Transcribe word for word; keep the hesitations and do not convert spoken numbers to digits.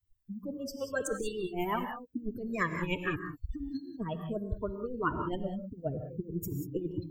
ก็ไม่ใช่ว่าจะดีแล้วอยู่กันอย่างแออัดหลายคนทนไม่ไหวและล้มป่วยรวมถึงเอง